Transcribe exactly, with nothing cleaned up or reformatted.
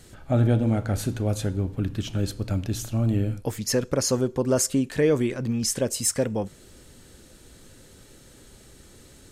Ale wiadomo, jaka sytuacja geopolityczna jest po tamtej stronie. Oficer prasowy Podlaskiej Krajowej Administracji Skarbowej.